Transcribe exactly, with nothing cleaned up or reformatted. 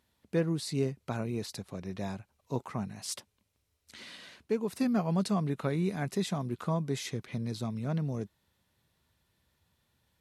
به روسیه برای استفاده در اوکراین است. به گفته مقامات آمریکایی، ارتش آمریکا به شبه نظامیان مورد